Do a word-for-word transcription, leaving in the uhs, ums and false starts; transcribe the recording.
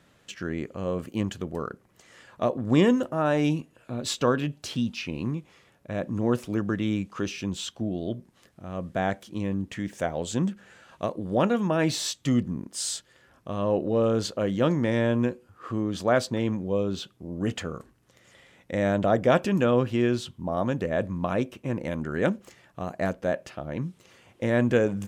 history of Into the Word. Uh, when I uh, started teaching at North Liberty Christian School uh, back in two thousand, uh, one of my students uh, was a young man whose last name was Ritter. And I got to know his mom and dad, Mike and Andrea, uh, at that time. And uh,